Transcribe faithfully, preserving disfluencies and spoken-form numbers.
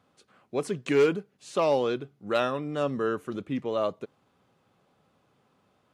What's a good, solid, round number for the people out there?